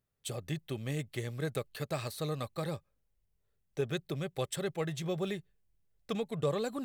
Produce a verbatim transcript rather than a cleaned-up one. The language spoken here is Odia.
ଯଦି ତୁମେ ଏ ଗେମ୍‌ରେ ଦକ୍ଷତା ହାସଲ ନକର, ତେବେ ତୁମେ ପଛରେ ପଡ଼ିଯିବ ବୋଲି ତୁମକୁ ଡର ଲାଗୁନି?